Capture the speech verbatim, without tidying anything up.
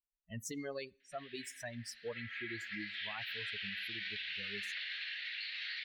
And similarly, some of these same sporting shooters use rifles that have been fitted with various